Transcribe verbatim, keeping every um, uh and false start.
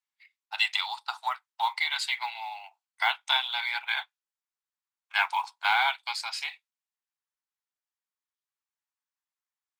¿A ti te gusta jugar póker así como cartas en la vida real? ¿De apostar, cosas así?